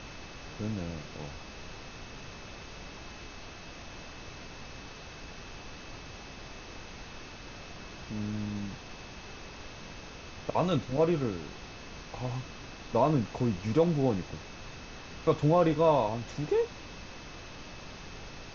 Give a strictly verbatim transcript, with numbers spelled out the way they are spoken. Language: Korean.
그러면 어. 음, 나는 동아리를 아, 나는 거의 유령 부원이거든. 그러니까 동아리가 한 두 개?